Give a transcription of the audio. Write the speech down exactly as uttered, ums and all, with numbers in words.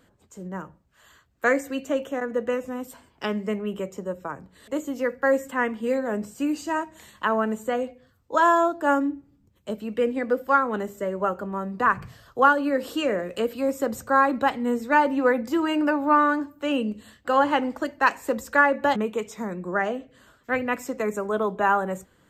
to know. First, we take care of the business, and then we get to the fun. If this is your first time here on Susha, I want to say welcome. If you've been here before, I want to say welcome on back. While you're here, if your subscribe button is red, you are doing the wrong thing. Go ahead and click that subscribe button. Make it turn gray. Right next to it, there's a little bell, and it's